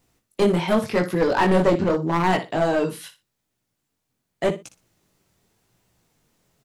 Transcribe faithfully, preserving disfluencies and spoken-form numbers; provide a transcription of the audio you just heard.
in the healthcare field, I know they put a lot of a